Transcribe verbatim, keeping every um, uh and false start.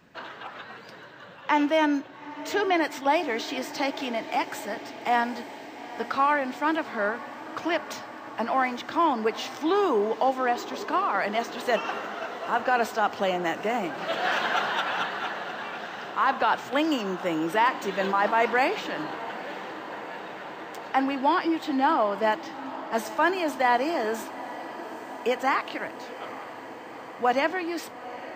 And then two minutes later, she is taking an exit, and the car in front of her clipped an orange cone, which flew over Esther's car. And Esther said, I've got to stop playing that game. I've got flinging things active in my vibration. And we want you to know that as funny as that is, it's accurate. Whatever you